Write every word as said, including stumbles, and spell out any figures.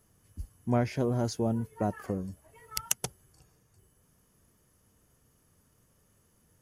Marshall has one platform.